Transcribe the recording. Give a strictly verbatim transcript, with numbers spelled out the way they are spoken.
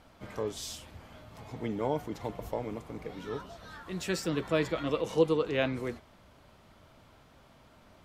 because we know if we don't perform, we're not going to get results. Interestingly, the players got in a little huddle at the end with